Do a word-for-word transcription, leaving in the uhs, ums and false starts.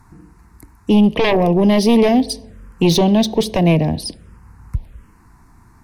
Inclou algunes illes i zones costaneres.